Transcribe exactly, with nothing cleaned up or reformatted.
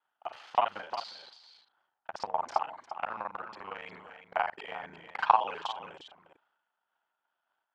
uh, five minutes. That's a long time. I remember doing back in college when